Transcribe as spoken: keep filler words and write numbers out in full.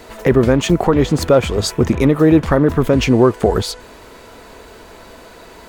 a prevention coordination specialist with the Integrated Primary Prevention Workforce.